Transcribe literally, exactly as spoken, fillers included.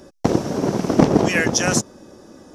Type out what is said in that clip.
We are just